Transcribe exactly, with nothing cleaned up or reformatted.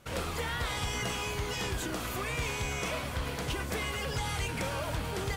Diving into free, you're feeling letting go.